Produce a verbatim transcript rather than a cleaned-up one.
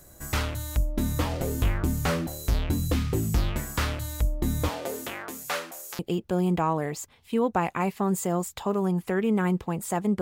eight billion dollars, fueled by iPhone sales totaling thirty-nine point seven billion dollars.